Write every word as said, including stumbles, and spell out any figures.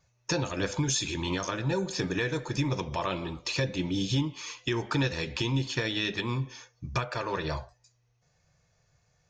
Taneɣlaft n usegmi aɣelnaw temlal akked yimeḍebbren n tkadimiyin iwakken ad heggin ikayaden bakalurya.